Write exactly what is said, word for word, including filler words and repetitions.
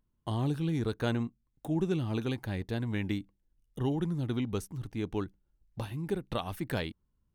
ആളുകളെ ഇറക്കാനും കൂടുതൽ ആളുകളെ കയറ്റാനും വേണ്ടി റോഡിന് നടുവിൽ ബസ് നിർത്തിയപ്പോൾ ഭയങ്കര ട്രാഫിക് ആയി.